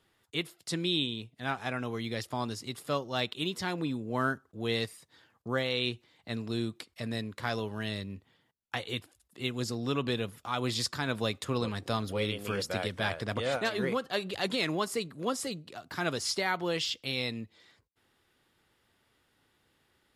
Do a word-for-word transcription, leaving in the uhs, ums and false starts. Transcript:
it to me, and I, I don't know where you guys fall on this, it felt like anytime we weren't with Rey and Luke and then Kylo Ren, I, it it was a little bit of I was just kind of like twiddling my thumbs waiting, waiting for us to get back to that. Yeah, now, what, again, once they once they kind of establish and